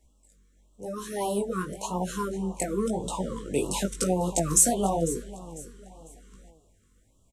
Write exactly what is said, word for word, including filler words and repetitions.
我喺橫頭磡九龍塘聯合道盪失路